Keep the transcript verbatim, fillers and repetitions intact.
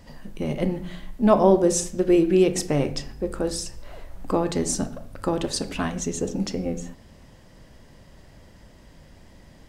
Yeah, and not always the way we expect, because God is a God of surprises, isn't he?